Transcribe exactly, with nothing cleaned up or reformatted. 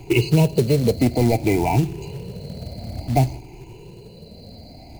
is not to give the people what they want, but